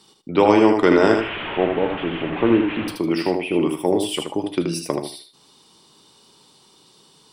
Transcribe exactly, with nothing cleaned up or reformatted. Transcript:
Dorian Coninck remporte son premier titre de champion de France sur courte distance.